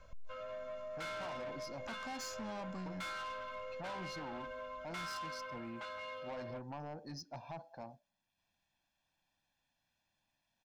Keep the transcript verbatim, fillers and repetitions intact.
Her father is a Khazar ancestry while her mother is a Hakka.